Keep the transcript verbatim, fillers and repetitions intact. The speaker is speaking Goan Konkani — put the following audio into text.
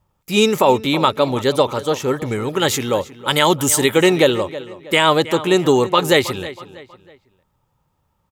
तीन फावटीं म्हाका म्हज्या जोखाचो शर्ट मेळूंक नाशिल्लो आनी हांव दुसरेकडेन गेल्लों. तें हांवें तकलेंत दवरपाक जाय आशिल्लें.